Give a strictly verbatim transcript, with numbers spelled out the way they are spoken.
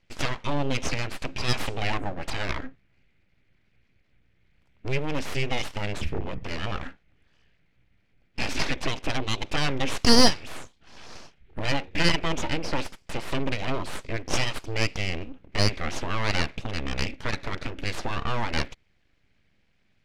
our only chance to possibly ever retire. We want to see those things for what they are. As I tell them all the time, they're scams. Right? Pay a bunch of interest to somebody else. You're just making bankers who already have plenty of money, credit card companies who already have